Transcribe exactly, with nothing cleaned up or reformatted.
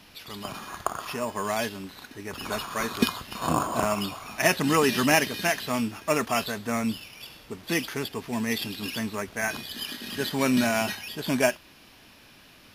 from uh, Shell Horizons to get the best prices. Um, I had some really dramatic effects on other pots I've done with big crystal formations and things like that. This one, uh, this one got